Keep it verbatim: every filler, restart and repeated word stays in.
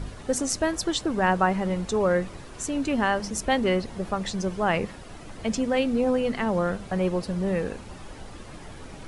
The suspense which the rabbi had endured seemed to have suspended the functions of life, and he lay nearly an hour unable to move.